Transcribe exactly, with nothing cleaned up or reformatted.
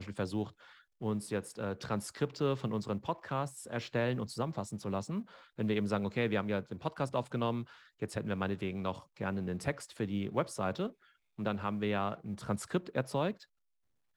versucht, uns jetzt äh, Transkripte von unseren Podcasts erstellen und zusammenfassen zu lassen. Wenn wir eben sagen, okay, wir haben ja den Podcast aufgenommen, jetzt hätten wir meinetwegen noch gerne einen Text für die Webseite und dann haben wir ja ein Transkript erzeugt